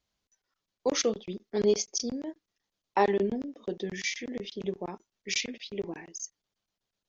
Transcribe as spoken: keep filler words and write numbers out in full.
Aujourd'hui, on estime à le nombre de Jules-Villois, Jules-Villoises.